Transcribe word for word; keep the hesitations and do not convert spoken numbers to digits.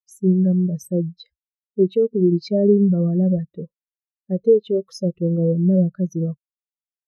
ebisingamu basajja. Ekyokubiri kyalimu bawala bato ate ekyokusatu nga bonna bakazi bakulu.